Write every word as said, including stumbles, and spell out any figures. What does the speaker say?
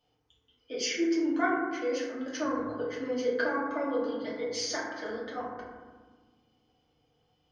It's shooting branches from the trunk, which means it can't probably get its sap to the top.